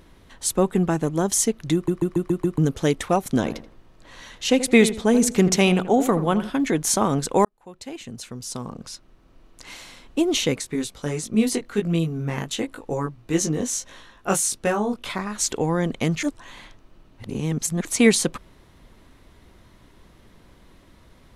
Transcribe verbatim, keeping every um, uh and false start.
spoken by the lovesick Duke in the play Twelfth Night. Shakespeare's plays contain over one hundred songs or quotations from songs. In Shakespeare's plays, music could mean magic or business, a spell cast or an entry. Here